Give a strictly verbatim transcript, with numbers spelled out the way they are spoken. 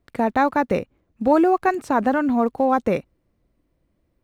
ᱠᱟᱴᱟᱣ ᱠᱟᱛᱮ ᱵᱚᱞᱚ ᱟᱠᱟᱱ ᱥᱟᱫᱟᱨᱚᱱ ᱦᱚᱲ ᱠᱚ ᱟᱛᱮ